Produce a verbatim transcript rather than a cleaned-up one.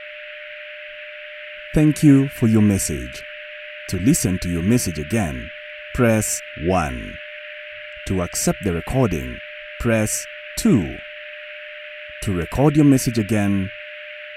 Thank you for your message. To listen to your message again, press one. To accept the recording, press two. To record your message again,